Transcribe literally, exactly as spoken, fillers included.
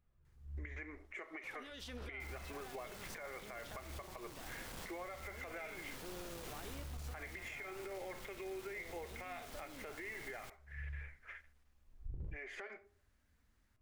Bizim çok meşhur bir lafımız var, kitara sahip, bak bakalım. Coğrafya kaderdir. Hani biz şu anda Orta Doğu'dayız, Orta Asya'dayız ya. E, sen